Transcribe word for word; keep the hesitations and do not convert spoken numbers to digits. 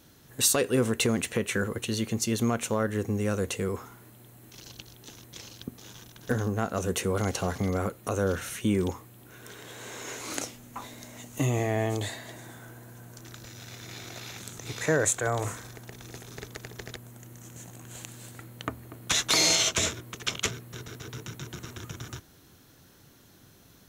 or slightly over two inch pitcher, which as you can see is much larger than the other two. Or not other two, what am I talking about? Other few. And the Peristome